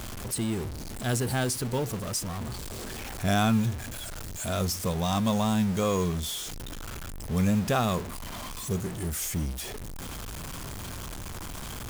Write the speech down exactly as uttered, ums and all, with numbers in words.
to you, as it has to both of us, Lama. And as the Lama line goes, when in doubt, look at your feet.